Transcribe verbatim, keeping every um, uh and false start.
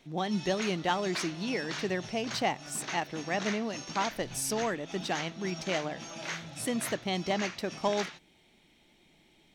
one billion dollars a year to their paychecks after revenue and profits soared at the giant retailer. Since the pandemic took hold,